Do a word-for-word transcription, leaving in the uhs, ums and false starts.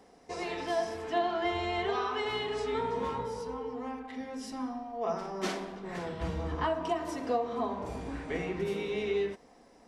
Just a little bit more. Some records on wild. I've got to go home. Baby.